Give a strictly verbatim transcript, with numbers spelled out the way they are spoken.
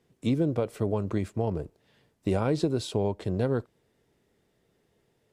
even but for one brief moment, the eyes of the soul can never